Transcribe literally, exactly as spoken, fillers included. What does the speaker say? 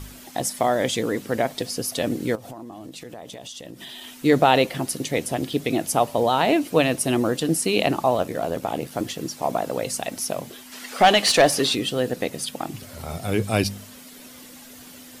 as far as your reproductive system, your hormones, your digestion. Your body concentrates on keeping itself alive when it's an emergency, and all of your other body functions fall by the wayside. So chronic stress is usually the biggest one. Uh, I, I